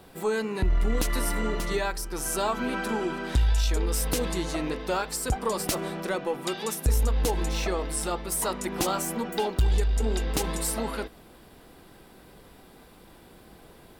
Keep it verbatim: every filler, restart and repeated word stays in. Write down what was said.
Винен бути звук, як сказав мій друг, що на студії не так все просто. Треба викластись наповну, щоб записати класну бомбу, яку будуть слухати